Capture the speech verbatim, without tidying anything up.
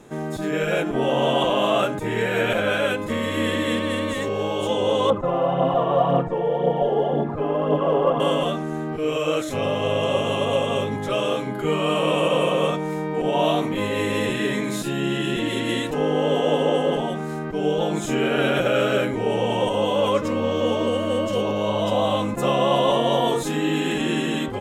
千万天地所大众和，歌声整个光明系统，共宣我主创造